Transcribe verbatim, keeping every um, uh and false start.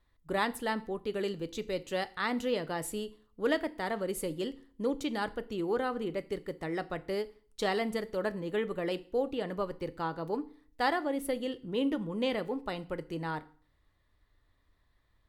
Grand slam போட்டிகளில் வெற்றி பெற்ற ஆண்ட்ரே அகாசி, உலகத் தரவரிசையில் நூற்றி நாற்பத்தி ஓராவது இடத்திற்கு தள்ளப்பட்டு, சேலஞ்சர் தொடர் நிகழ்வுகளை போட்டி அனுபவத்திற்காகவும், தரவரிசையில் மீண்டும் முன்னேறவும் பயன்படுத்தினார்.